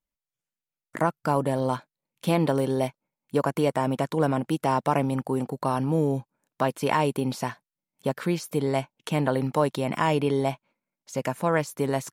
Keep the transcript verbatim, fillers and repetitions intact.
Rakkaudella, Kendallille, joka tietää mitä tuleman pitää paremmin kuin kukaan muu, paitsi äitinsä, ja Christille, Kendallin poikien äidille, sekä Forrestille,